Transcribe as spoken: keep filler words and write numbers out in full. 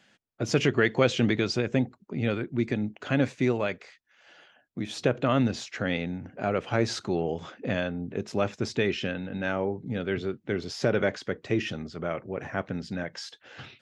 That's such a great question, because I think, you know, that we can kind of feel like we've stepped on this train out of high school and it's left the station, and now, you know, there's a there's a set of expectations about what happens next.